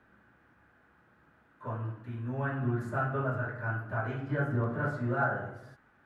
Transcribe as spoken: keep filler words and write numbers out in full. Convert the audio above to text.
Continúa endulzando las alcantarillas de otras ciudades.